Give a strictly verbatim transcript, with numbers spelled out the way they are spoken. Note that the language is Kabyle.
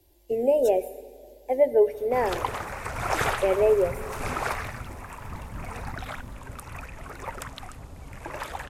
Inna-yas: A baba wten-aɣ. Irra-yas: